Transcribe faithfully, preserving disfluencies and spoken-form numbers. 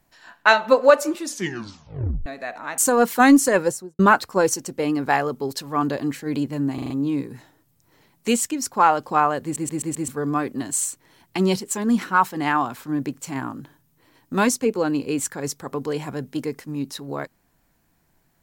Um, but what's interesting is know that I so a phone service was much closer to being available to Rhonda and Trudy than they knew. This gives Kuala Kuala this, this, this, this remoteness, and yet it's only half an hour from a big town. Most people on the East Coast probably have a bigger commute to work.